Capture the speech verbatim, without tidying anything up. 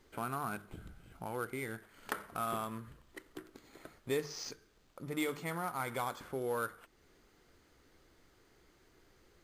Why not? While we're here. Um, this video camera I got for